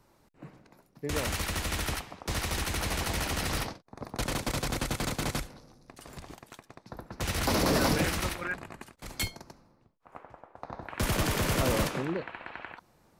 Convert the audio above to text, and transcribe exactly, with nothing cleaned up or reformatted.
Quem é? Ayo, ini.